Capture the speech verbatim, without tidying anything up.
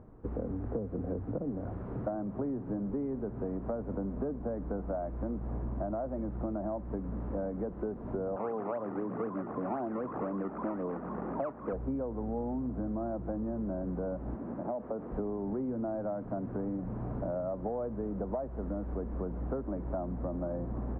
And the President hasn't done that. I'm pleased indeed that the President did take this action, and I think it's going to help to uh, get this uh, whole Watergate business behind us, and it's going to help to heal the wounds, in my opinion, and uh, help us to reunite our country, uh, avoid the divisiveness which would certainly come from a